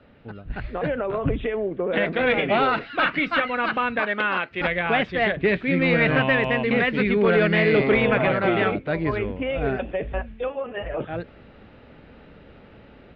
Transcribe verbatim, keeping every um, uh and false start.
No, io non avevo ricevuto. Ecco, ah, ma qui siamo una banda di matti, ragazzi. È, cioè, qui mi no, state mettendo in mezzo tipo Lionello me. prima no, che non abbiamo. Volentieri la prestazione.